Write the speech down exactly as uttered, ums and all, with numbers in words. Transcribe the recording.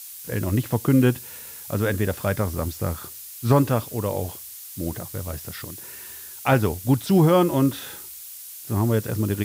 noch nicht verkündet. Also entweder Freitag, Samstag, Sonntag oder auch Montag, wer weiß das schon. Also gut zuhören und so haben wir jetzt erstmal die